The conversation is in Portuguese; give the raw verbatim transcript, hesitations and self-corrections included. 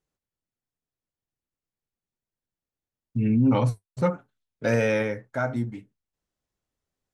Hum, Nossa, é, Caribe.